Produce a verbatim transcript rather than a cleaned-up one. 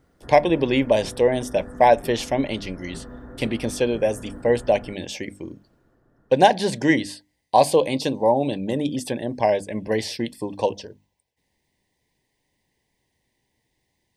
It's popularly believed by historians that fried fish from ancient Greece can be considered as the first documented street food. But not just Greece, also ancient Rome and many Eastern empires embraced street food culture.